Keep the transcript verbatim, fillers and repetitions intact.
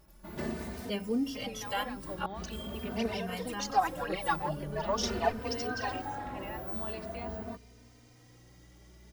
Der Wunsch entstand, auch die gemeinsame